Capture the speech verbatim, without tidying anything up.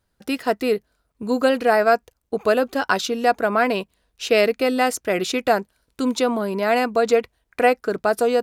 भरती खातीर गूगल ड्रायव्हांत उपलब्ध आशिल्ल्या प्रमाणें शेअर केल्ल्या स्प्रेडशीटांत तुमचें म्हयन्याळें बजेट ट्रॅक करपाचो यत्न